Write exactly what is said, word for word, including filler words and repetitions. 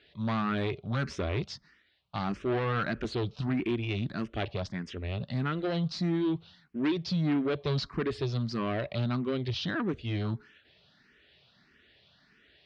my website uh, for episode three eighty-eight of Podcast Answer Man, and I'm going to read to you what those criticisms are, and I'm going to share with you